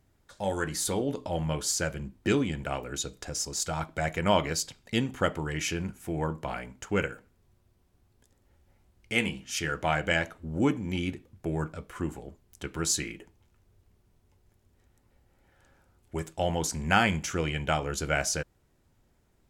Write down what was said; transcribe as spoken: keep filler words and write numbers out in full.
already sold almost seven billion dollars of Tesla stock back in August in preparation for buying Twitter. Any share buyback would need board approval to proceed. With almost nine trillion dollars of assets,